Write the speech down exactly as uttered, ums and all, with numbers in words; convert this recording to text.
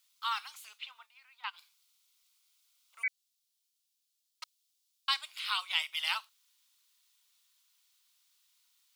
อ่านหนังสือพิมพ์วันนี้หรือยังกลายเป็นข่าวใหญ่ไปแล้ว